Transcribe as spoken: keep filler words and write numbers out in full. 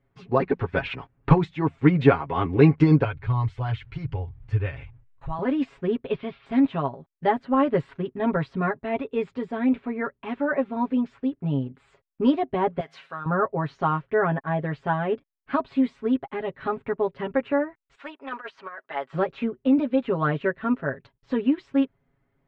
like a professional. Post your free job on linkedin.com slash people today. Quality sleep is essential. That's why the Sleep Number Smart Bed is designed for your ever-evolving sleep needs. Need a bed that's firmer or softer on either side? Helps you sleep at a comfortable temperature? Sleep Number Smart Beds let you individualize your comfort, so you sleep